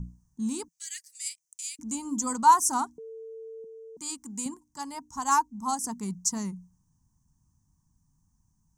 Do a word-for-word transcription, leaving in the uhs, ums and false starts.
Leap बरख मे एक दिन जोड़बा सँ कार्तिक दिन कने फराक भ सकैत छै।